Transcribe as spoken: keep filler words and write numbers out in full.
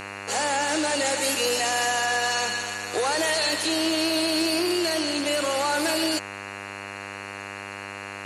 آمن بالله ولكن